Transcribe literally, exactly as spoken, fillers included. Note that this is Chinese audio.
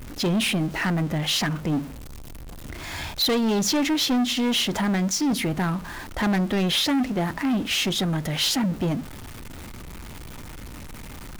拣选他们的上帝。所以借着先知，使他们自觉到他们对上帝的爱是这么的善变。